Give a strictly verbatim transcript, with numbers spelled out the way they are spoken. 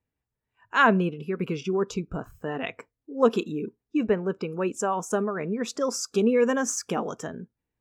I'm needed here because you're too pathetic. Look at you. You've been lifting weights all summer and you're still skinnier than a skeleton.